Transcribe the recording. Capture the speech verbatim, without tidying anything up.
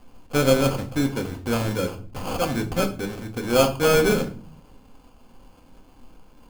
그러다가 학교까지 대학이다. 깜짝이야. 대학교를